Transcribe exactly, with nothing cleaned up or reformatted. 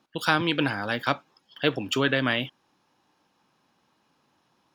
ลูกค้ามีปัญหาอะไรครับให้ผมช่วยได้ไหม